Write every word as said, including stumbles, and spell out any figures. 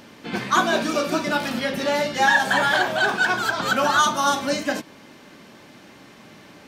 I'm gonna do the cooking up in here today. Yeah, that's right. No alcohol, please.